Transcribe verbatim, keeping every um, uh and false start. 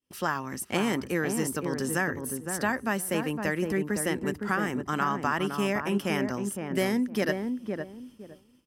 flowers, and irresistible, and irresistible desserts. desserts. Start by saving thirty-three percent with Prime on all body care and candles. Then get a...